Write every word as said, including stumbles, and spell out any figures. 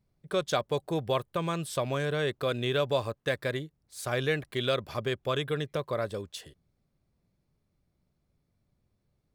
ସାମାଜିକ ଚାପକୁ ବର୍ତ୍ତମାନ ସମୟର ଏକ ନୀରବ ହତ୍ୟାକାରୀ, ସାଇଲେଣ୍ଟ କିଲର୍ ଭାବେ ପରିଗଣିତ କରାଯାଉଛି ।